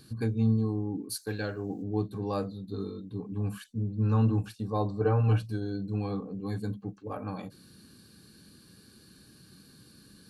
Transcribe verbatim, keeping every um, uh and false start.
um bocadinho, se calhar, o, o outro lado de, de- de um, fes- não de um festival de verão, mas de, de, uma- de um evento popular, não é?